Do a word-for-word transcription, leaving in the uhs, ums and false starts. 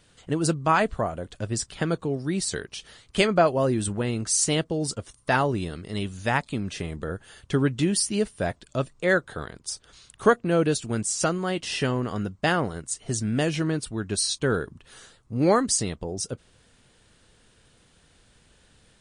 and it was a byproduct of his chemical research. It came about while he was weighing samples of thallium in a vacuum chamber to reduce the effect of air currents. Crook noticed when sunlight shone on the balance, his measurements were disturbed. Warm samples